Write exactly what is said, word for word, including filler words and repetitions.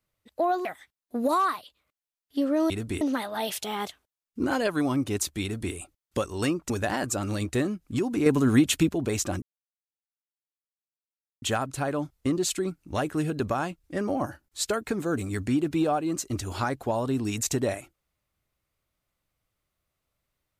Or a Why? You ruined B two B. my life, Dad. Not everyone gets B two B, but linked with ads on LinkedIn, you'll be able to reach people based on job title, industry, likelihood to buy, and more. Start converting your B two B audience into high-quality leads today.